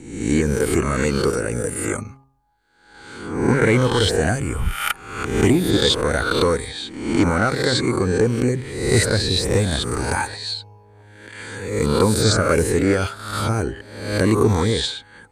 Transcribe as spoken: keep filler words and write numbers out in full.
y en el firmamento de la invención. Un reino por escenario, príncipes por actores y monarcas que contemplen estas escenas brutales. Entonces aparecería Hal, tal y como es,